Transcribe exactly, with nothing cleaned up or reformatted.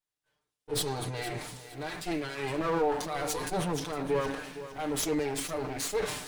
This one was made in nineteen ninety, another old classic. This one's kind of dead. I'm assuming it's probably Swift.